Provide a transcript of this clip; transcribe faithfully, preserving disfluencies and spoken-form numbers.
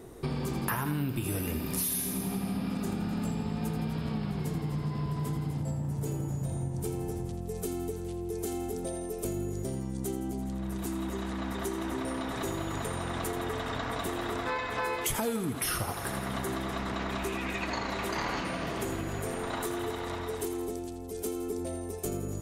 Ambulance. Tow truck.